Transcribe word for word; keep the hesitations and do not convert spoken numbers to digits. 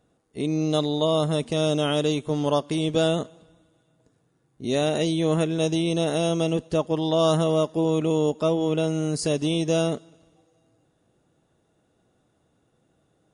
إن الله كان عليكم رقيبا يا أيها الذين آمنوا اتقوا الله وقولوا قولا سديدا